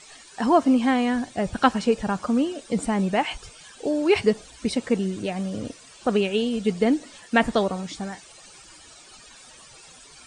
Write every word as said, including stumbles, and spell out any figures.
هو في النهاية الثقافة شيء تراكمي إنساني بحت ويحدث بشكل يعني طبيعي جدا مع تطور المجتمع.